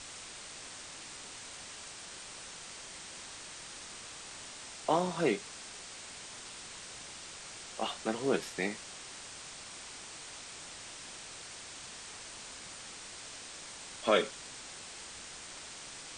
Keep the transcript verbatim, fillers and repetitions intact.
ああ、はい。あ、なるほどですね。はい。